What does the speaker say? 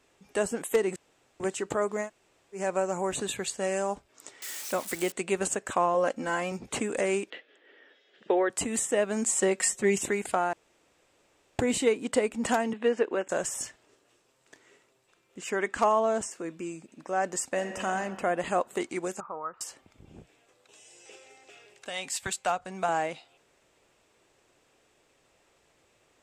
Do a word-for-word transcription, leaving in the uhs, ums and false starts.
doesn't fit exactly with your program, we have other horses for sale. Don't forget to give us a call at nine two eight, four two seven, six three three five. Appreciate you taking time to visit with us. Be sure to call us. We'd be glad to spend time, try to help fit you with a horse. Thanks for stopping by.